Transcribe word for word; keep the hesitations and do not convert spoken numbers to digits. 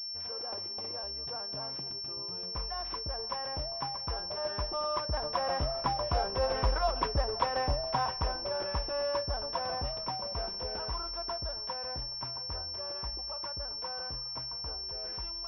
So that me and you can dance it away. Dance it, tangere, tangere, oh tangere, tangere, roll it, tangere, ah tangere, eh tangere, tangere, amuruka tangere, tangere, upaka tangere, tangere.